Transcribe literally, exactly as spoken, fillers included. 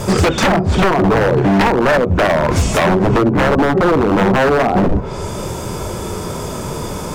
The top floor boy. I love dogs. Dogs have been part of my family my whole life.